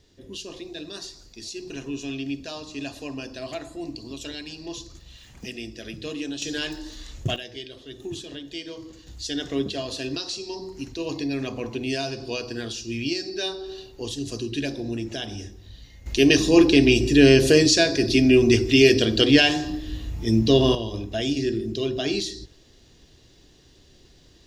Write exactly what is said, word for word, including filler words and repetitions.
recursos rindan más, que siempre los recursos son limitados y es la forma de trabajar juntos con dos organismos en el territorio nacional para que los recursos, reitero, sean aprovechados al máximo y todos tengan una oportunidad de poder tener su vivienda o su infraestructura comunitaria. Qué mejor que el Ministerio de Defensa, que tiene un despliegue territorial en todo el país, en todo el país